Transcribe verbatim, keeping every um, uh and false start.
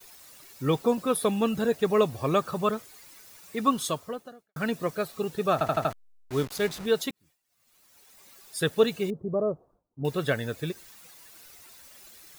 लोकंक संबंधरे केवल भल खबर एवं सफलतार कहानी प्रकाश करुथिबा वेबसाइट्स भी अछि सेपरि केही थिबार मु तो जानि नथिली।